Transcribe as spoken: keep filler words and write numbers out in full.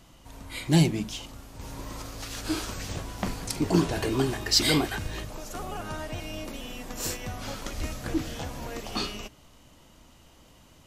Na yabe ki. Ki kuma takalmin nan ka shiga mana.